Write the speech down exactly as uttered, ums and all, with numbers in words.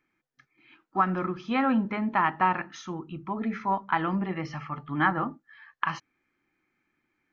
Cuando Ruggiero intenta atar su hipogrifo al hombre desafortunado,